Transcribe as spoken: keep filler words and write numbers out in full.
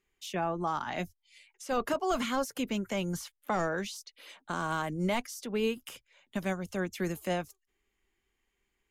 show live. So a couple of housekeeping things first. Uh, next week, November third through the fifth,